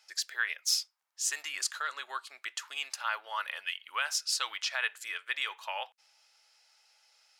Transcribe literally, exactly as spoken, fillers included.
experience. Cindy is currently working between Taiwan and the U S, so we chatted via video call.